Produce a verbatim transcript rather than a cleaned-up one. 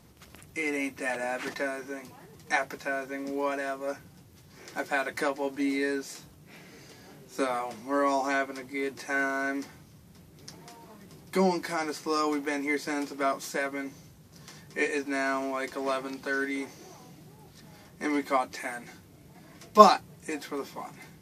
It ain't that advertising, appetizing, whatever. I've had a couple beers, so we're all having a good time. Going kind of slow. We've been here since about seven. It is now like eleven thirty, and we caught ten. But it's for the fun.